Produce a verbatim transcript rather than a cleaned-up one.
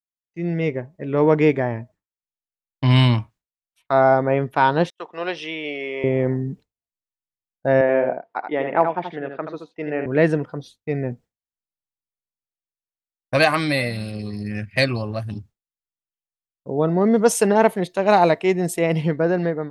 ستين ميجا اللي هو جيجا يعني. امم فما ينفعناش تكنولوجي آه يعني اوحش من ال خمسة وستين نانو، لازم ال خمسة وستين نانو. طب يا عم، حلو والله. هو المهم بس نعرف نشتغل على كيدنس يعني بدل ما يبقى